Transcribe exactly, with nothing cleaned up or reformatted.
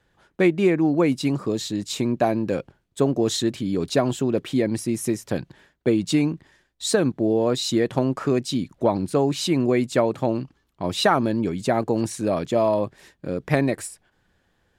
被列入未经核实清单的中国实体有江苏的 P M C System、 北京盛博协通科技、广州信威交通、哦、厦门有一家公司、啊、叫、呃、Penex，